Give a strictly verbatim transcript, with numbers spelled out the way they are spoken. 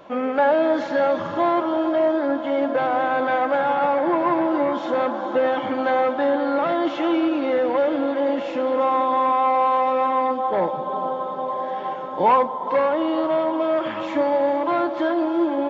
والطير محشورة